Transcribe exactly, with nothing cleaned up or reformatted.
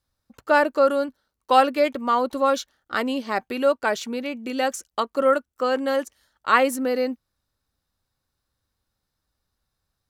उपकार करून Colgate mouthwash आनी हॅपिलो काश्मीरी डीलक्स अक्रोड कर्नेल्स आयज मेरेन